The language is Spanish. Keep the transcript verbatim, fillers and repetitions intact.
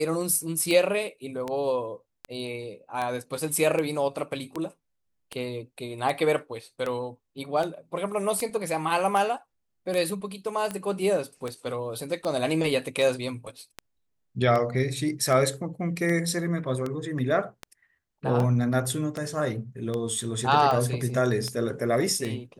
dieron un, un cierre y luego eh, ah, después del cierre vino otra película que, que nada que ver, pues, pero igual, por ejemplo, no siento que sea mala, mala, pero es un poquito más de cotidianas, pues, pero siento que con el anime ya te quedas bien, pues. Ya, ok, sí. ¿Sabes con, con qué serie me pasó algo similar? Ajá. Con Nanatsu no Taizai, los, los siete Ah, pecados sí, sí, capitales. ¿Te la, te la viste? sí,